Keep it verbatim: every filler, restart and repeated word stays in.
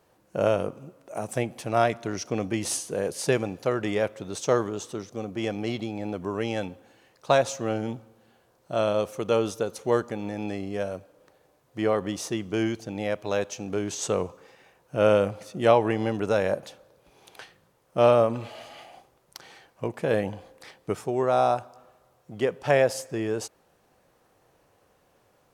Uh, I think tonight there's going to be, at seven thirty after the service, there's going to be a meeting in the Berean classroom uh, for those that's working in the uh, B R B C booth and the Appalachian booth. So uh, y'all remember that. Um, okay, before I get past this,